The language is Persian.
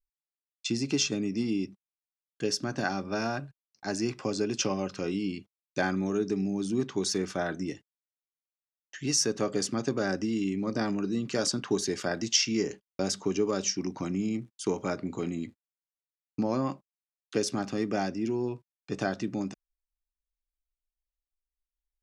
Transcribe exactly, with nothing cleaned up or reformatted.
چیزی که شنیدید قسمت اول از یک پازل چهارتایی در مورد موضوع توسعه فردیه. توی سه تا قسمت بعدی ما در مورد این که اصلا توسعه فردی چیه و از کجا باید شروع کنیم صحبت میکنیم. ما قسمت‌های بعدی رو به ترتیب منتقل